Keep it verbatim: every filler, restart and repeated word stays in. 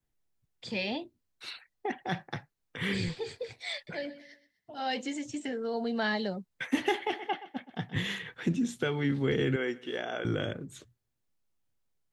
¿Qué? Ay, ay, ese chiste estuvo muy malo. Oye, está muy bueno, ¿de qué hablas?